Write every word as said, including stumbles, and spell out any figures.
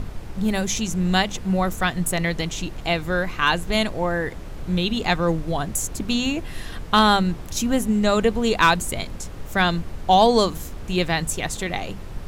you know, she's much more front and center than she ever has been, or maybe ever wants to be. Um, she was notably absent from all of the events yesterday.